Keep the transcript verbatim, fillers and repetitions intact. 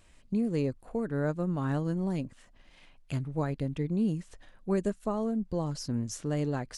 nearly a quarter of a mile in length, and white underneath, where the fallen blossoms lay like